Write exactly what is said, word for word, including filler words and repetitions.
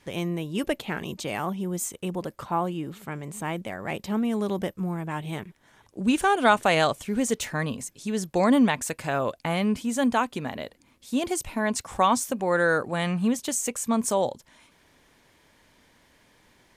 In the Yuba County Jail, he was able to call you from inside there, right? Tell me a little bit more about him. We found Rafael through his attorneys. He was born in Mexico, and he's undocumented. He and his parents crossed the border when he was just six months old.